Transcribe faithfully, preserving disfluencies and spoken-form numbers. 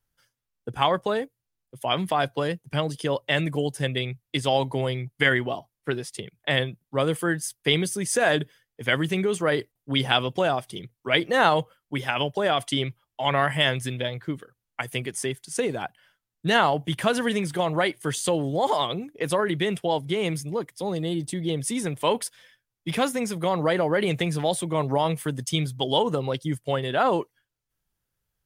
The power play, the five on five play, the penalty kill, and the goaltending is all going very well for this team. And Rutherford's famously said, if everything goes right, we have a playoff team. Right now, we have a playoff team on our hands in Vancouver. I think it's safe to say that. Now, because everything's gone right for so long, it's already been twelve games. And look, it's only an eighty-two game season, folks. Because things have gone right already and things have also gone wrong for the teams below them, like you've pointed out,